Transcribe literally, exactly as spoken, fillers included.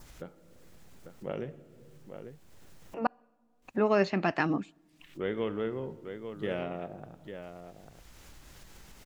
Vale, vale. Luego desempatamos. Luego, luego, luego, ya, ya.